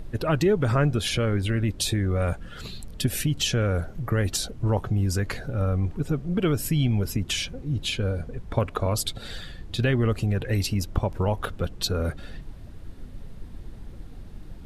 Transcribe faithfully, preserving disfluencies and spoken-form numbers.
The idea behind this show is really to uh, to feature great rock music um, with a bit of a theme with each each uh, podcast. Today we're looking at eighties pop rock, but uh,